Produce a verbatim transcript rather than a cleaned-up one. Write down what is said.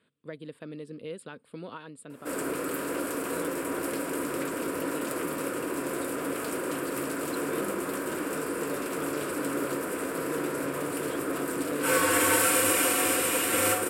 regular feminism is. Like, from what I understand about